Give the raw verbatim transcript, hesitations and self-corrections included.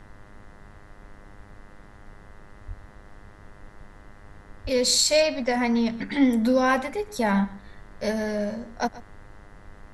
E, şey bir de hani dua dedik ya, e,